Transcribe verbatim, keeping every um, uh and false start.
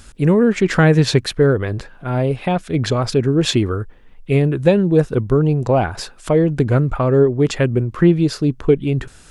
In order to try this experiment, I half exhausted a receiver, and then with a burning glass, fired the gunpowder which had been previously put into